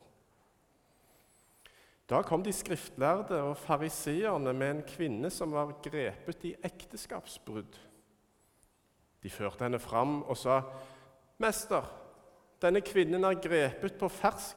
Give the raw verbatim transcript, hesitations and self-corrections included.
Da kom de skriftlærde og fariseerne med en kvinne som var grepet i ekteskapsbrudd. De førte henne fram og sa, «Mester, denne kvinnen er grepet på fersk